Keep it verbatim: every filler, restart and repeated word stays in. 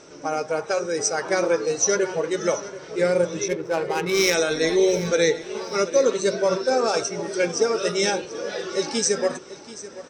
para tratar de sacar retenciones, por ejemplo, iba a haber retenciones al maní, a la legumbre, bueno, todo lo que se exportaba y se industrializaba tenía el quince por ciento.